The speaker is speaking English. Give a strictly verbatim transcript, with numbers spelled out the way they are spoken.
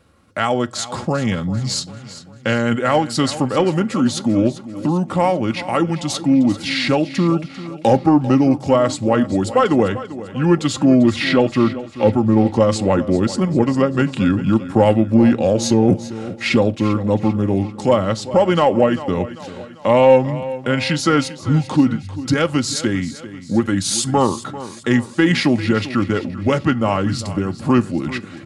Alex Crayons. And Alex says, from elementary school through college, I went to school with sheltered, upper-middle-class white boys. By the way, you went to school with sheltered, upper-middle-class white boys, then what does that make you? You're probably also sheltered and upper-middle-class. Probably not white, though. Um, and she says, who could devastate with a smirk, a facial gesture that weaponized their privilege.